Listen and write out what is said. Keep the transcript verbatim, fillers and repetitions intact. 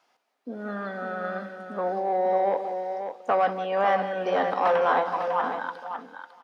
อืมรู้แต่วันนี้แว่นเรียนออนไลน์ทั้งวันอะ